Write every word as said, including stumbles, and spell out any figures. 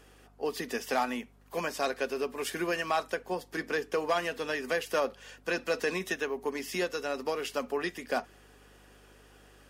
Од сите страни. Комесарката за проширување Марта Кос при претставувањето на извештајот пред пратениците во Комисијата за надворешна политика